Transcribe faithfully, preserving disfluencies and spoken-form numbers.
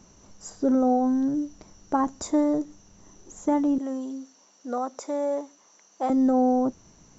Sloan, Butter, Sally Louise, Notte, and Note.